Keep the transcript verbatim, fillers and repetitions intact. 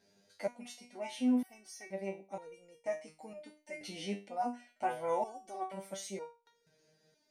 que constitueixin ofensa greu a la dignitat i conducta exigible per raó de la professió.